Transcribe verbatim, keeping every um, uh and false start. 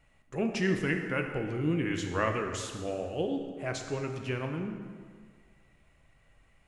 "Don't you think that balloon is rather small?" asked one of the gentlemen.